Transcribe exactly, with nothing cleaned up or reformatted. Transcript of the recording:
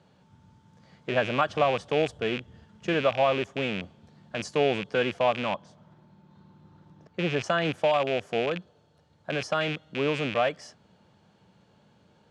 It has a much lower stall speed due to the high lift wing and stalls at thirty-five knots. It is the same firewall forward and the same wheels and brakes